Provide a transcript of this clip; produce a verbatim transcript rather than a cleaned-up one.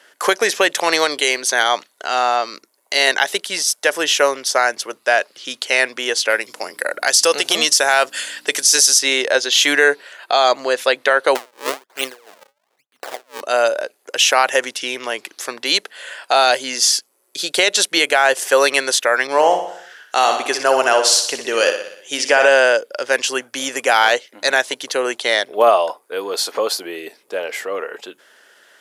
Quickley's played twenty-one games now, um, and I think he's definitely shown signs with that he can be a starting point guard. I still think mm-hmm. he needs to have the consistency as a shooter um, with, like, Darko, uh, a shot-heavy team, like, from deep. Uh, he's he can't just be a guy filling in the starting role uh, because no one else can do it. He's got to eventually be the guy, and I think he totally can. Well, it was supposed to be Dennis Schroeder to